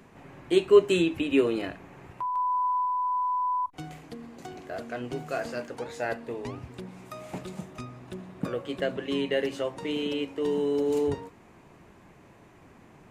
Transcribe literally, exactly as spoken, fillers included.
Ikuti videonya. Kita akan buka satu persatu. Kalau kita beli dari Shopee itu